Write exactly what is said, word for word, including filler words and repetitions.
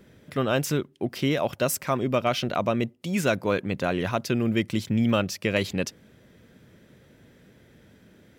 Und Einzel, okay, auch das kam überraschend, aber mit dieser Goldmedaille hatte nun wirklich niemand gerechnet.